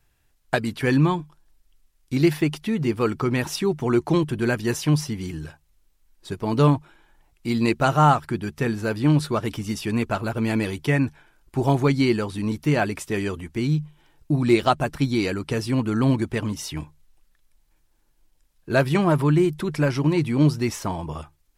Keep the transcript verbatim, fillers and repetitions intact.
Habituellement, il effectue des vols commerciaux pour le compte de l'aviation civile. Cependant, il n'est pas rare que de tels avions soient réquisitionnés par l'armée américaine pour envoyer leurs unités à l'extérieur du pays ou les rapatrier à l'occasion de longues permissions. L'avion a volé toute la journée du onze décembre